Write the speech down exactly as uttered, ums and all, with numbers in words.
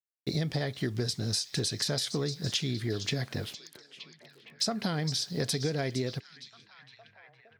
impact your business to successfully achieve your objective. Sometimes it's a good idea to